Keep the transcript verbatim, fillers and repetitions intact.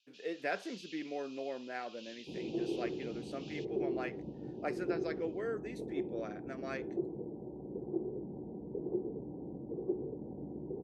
it, that seems to be more norm now than anything. Just like, you know, there's some people who I'm like, like sometimes I go, where are these people at? And I'm like,